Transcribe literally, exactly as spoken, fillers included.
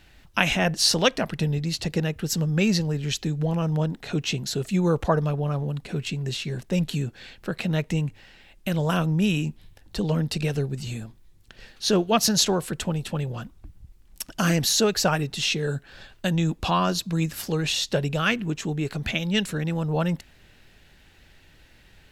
I had select opportunities to connect with some amazing leaders through one-on-one coaching. So if you were a part of my one-on-one coaching this year, thank you for connecting and allowing me to learn together with you. So what's in store for twenty twenty-one? I am so excited to share a new Pause, Breathe, Flourish study guide, which will be a companion for anyone wanting to